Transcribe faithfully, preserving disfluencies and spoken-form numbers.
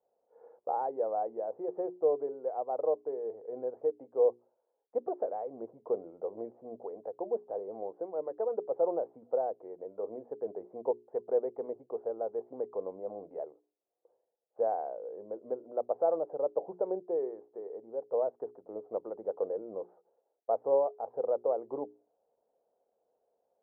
Vaya, vaya, así es esto del abarrote energético. ¿Qué pasará en México en el dos mil cincuenta? ¿Cómo estaremos? Me acaban de pasar una cifra que en el dos mil setenta y cinco se prevé que México sea la décima economía mundial. O sea, me, me la pasaron hace rato. Justamente este, Heriberto Vázquez, que tuvimos una plática con él, nos pasó hace rato al grupo